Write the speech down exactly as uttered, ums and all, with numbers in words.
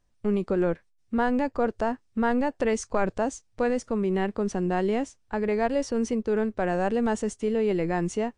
Unicolor. Manga corta, manga tres cuartas, puedes combinar con sandalias, agregarles un cinturón para darle más estilo y elegancia,